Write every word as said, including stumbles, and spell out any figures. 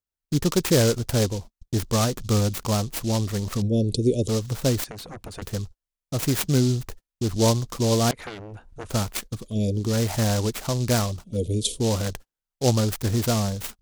He took a chair at the table, his bright bird's glance wandering from one to the other of the faces opposite him, as he smoothed with one claw-like hand the thatch of iron-grey hair which hung down over his forehead, almost to his eyes.